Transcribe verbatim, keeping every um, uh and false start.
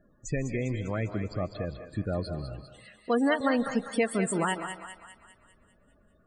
ten games and ranked in the top ten, two thousand nine. Wasn't that line Cliff Kiflin's last?